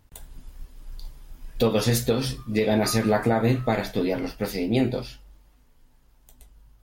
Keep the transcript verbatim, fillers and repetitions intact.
Todos estos llegan a ser la clave para estudiar los procedimientos.